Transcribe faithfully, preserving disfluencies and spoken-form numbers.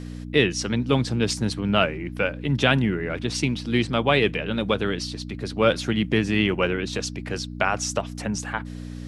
is, I mean, long-term listeners will know that in January, I just seem to lose my way a bit. I don't know whether it's just because work's really busy or whether it's just because bad stuff tends to happen